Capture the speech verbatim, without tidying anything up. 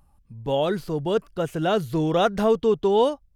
बॉलसोबत कसला जोरात धावतो तो!